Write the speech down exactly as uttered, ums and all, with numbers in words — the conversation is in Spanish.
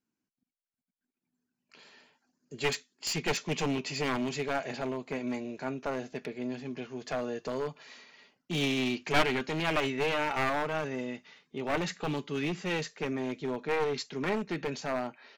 Yo es- sí que escucho muchísima música, es algo que me encanta desde pequeño, siempre he escuchado de todo. Y claro, yo tenía la idea ahora de, igual es como tú dices, que me equivoqué de instrumento y pensaba,